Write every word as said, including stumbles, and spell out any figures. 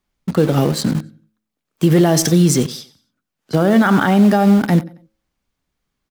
Dunkel draußen. Die Villa ist riesig. Säulen am Eingang, ein